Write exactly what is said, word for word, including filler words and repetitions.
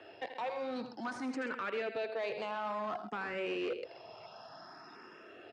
I'm listening to an audiobook right now by